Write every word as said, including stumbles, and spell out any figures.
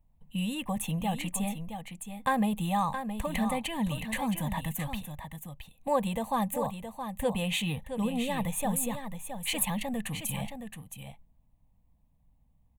与异国情调之间，阿梅迪奥通常在这里创作他的作品。莫迪的画作，特别是卢尼亚的肖像，是墙上的主角。